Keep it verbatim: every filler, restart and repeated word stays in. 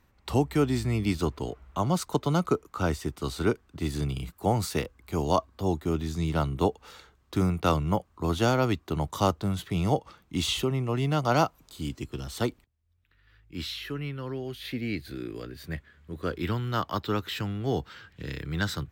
東京ディズニーリゾートを余すことなく解説をするディズニー副音声。今日は東京ディズニーランドトゥーンタウンのロジャーラビットのカートゥーンスピンを一緒に乗りながら聞いてください。一緒に乗ろうシリーズはですね、僕はいろんなアトラクションを、えー、皆さんと